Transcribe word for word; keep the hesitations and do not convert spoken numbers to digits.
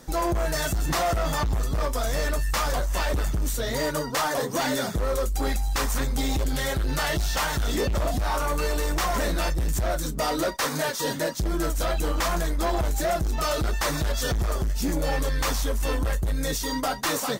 No one else is murder, I'm a lover and a fighter, fighter, producer and a writer. Give your girl a quick fix and give your man a nice shiner. You know y'all don't really want it, and I can tell just by looking at you that you the type to run and go and tell just by looking at you. You want a mission for recognition by dissing,